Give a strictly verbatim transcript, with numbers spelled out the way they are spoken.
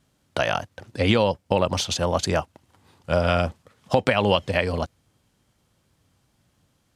Että ei ole olemassa sellaisia ö, hopealuoteja, joilla